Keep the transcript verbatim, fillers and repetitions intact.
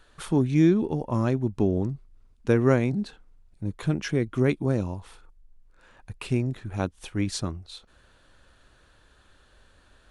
Before you or I were born, there reigned, in a country a great way off, a king who had three sons.